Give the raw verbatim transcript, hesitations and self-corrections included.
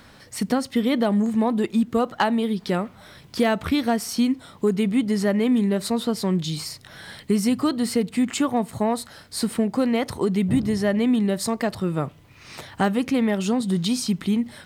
s'est inspiré d'un mouvement de hip-hop américain qui a pris racine au début des années mille neuf cent soixante-dix. Les échos de cette culture en France se font connaître au début des années mille neuf cent quatre-vingts, avec l'émergence de disciplines